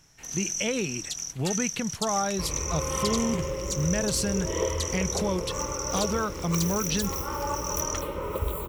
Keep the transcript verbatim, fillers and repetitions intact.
The aid will be comprised of food, medicine, and, quote, other emergent